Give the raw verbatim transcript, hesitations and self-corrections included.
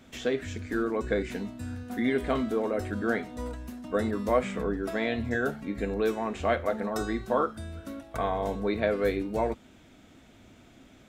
safe, secure location for you to come build out your dream. Bring your bus or your van here. You can live on site like an R V park. Um, we have a well